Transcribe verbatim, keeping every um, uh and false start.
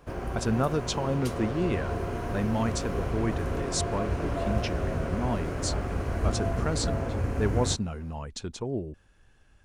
At another time of the year, they might have avoided this by walking during the night, but at present there was no night at all.